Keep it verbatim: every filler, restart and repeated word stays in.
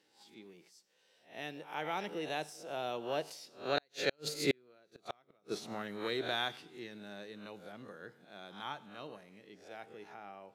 few weeks. And ironically, that's uh, what, what I chose to, uh, to talk about this morning, way back in, uh, in November, uh, not knowing exactly how